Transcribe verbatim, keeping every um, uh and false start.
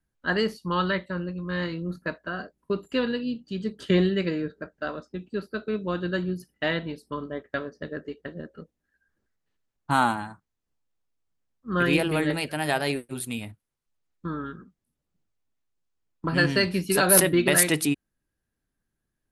अरे small light का मतलब कि मैं यूज करता खुद के मतलब कि चीजें खेलने का यूज करता बस, क्योंकि उसका कोई बहुत ज्यादा यूज है नहीं स्मॉल लाइट का, वैसे अगर देखा जाए तो। हाँ, ना ही रियल बिग वर्ल्ड में लाइट। इतना ज्यादा यूज नहीं है। हम्म। बस ऐसे हम्म। किसी का अगर सबसे बिग बेस्ट लाइट। चीज।